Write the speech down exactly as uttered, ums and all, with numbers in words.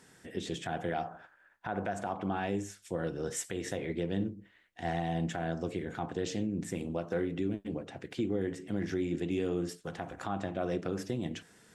It's just trying to figure out how to best optimize for the space that you're given and trying to look at your competition and seeing what they're doing, what type of keywords, imagery, videos, what type of content are they posting, and